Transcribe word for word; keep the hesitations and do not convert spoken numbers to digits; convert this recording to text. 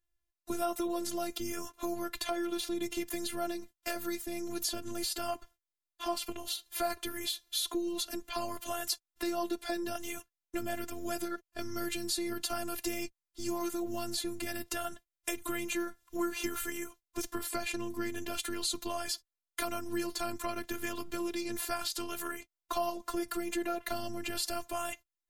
Without the ones like you, who work tirelessly to keep things running, everything would suddenly stop. Hospitals, factories, schools, and power plants, they all depend on you. No matter the weather, emergency, or time of day, you're the ones who get it done. At Grainger, we're here for you, with professional-grade industrial supplies. Count on real-time product availability and fast delivery. Call, click Grainger dot com, or just stop by.